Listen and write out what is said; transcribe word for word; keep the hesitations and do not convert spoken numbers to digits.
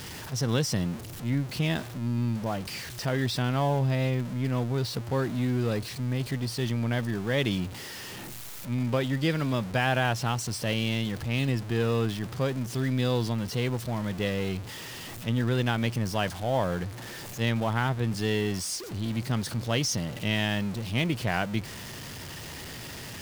I said, listen, you can't mm, like tell your son, oh, hey, you know, we'll support you, like make your decision whenever you're ready. But you're giving him a badass house to stay in, you're paying his bills, you're putting three meals on the table for him a day, and you're really not making his life hard. Then what happens is he becomes complacent and handicapped.